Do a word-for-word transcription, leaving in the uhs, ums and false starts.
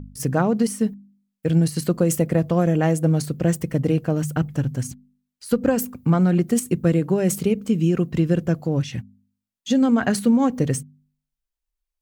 Sigaudusi ir nusisuko į sekretorę, leisdama suprasti, kad reikalas aptartas. Suprask, mano lytis įpareigoja srėbti vyrų privirtą košę. Žinoma, esu moteris,